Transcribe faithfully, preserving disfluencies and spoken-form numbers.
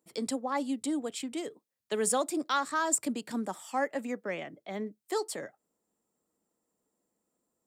into why you do what you do. The resulting ahas can become the heart of your brand and filter